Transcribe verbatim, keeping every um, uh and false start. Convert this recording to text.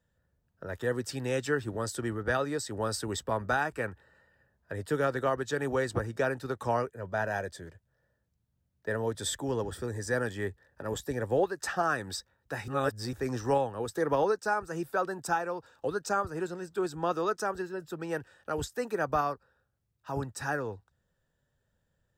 And like every teenager, he wants to be rebellious. He wants to respond back. And, and he took out the garbage anyways, but he got into the car in a bad attitude. Then I went to school. I was feeling his energy. And I was thinking of all the times that he did things wrong. I was thinking about all the times that he felt entitled. All the times that he doesn't listen to his mother. All the times he doesn't listen to me. And, and I was thinking about how entitled